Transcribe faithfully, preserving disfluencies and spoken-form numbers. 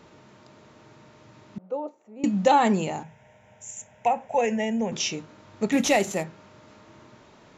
До свидания. Спокойной ночи. Выключайся.